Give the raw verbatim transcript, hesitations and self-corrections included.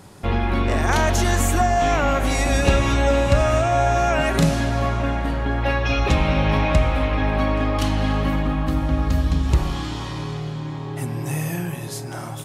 I just love you, Lord. And there is nothing